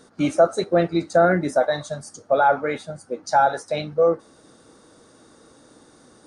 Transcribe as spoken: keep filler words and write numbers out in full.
He subsequently turned his attentions to collaborations with Charles Steinberg.